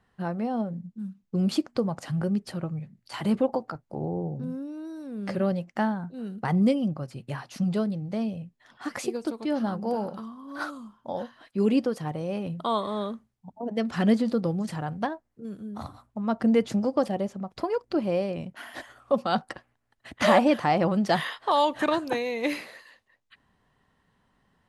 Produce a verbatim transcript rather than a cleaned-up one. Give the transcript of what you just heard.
가면 음. 음식도 막 장금이처럼 잘해볼 것 같고, 음. 그러니까 음. 만능인 거지. 야, 중전인데 학식도 이것저것 뛰어나고, 아. 어, 요리도 잘해. 어, 어. 어, 내 바느질도 너무 잘한다? 음, 음. 어, 엄마, 근데 중국어 잘해서 막 통역도 해. 막, 다 해, 다 해, 혼자. 어, 그렇네.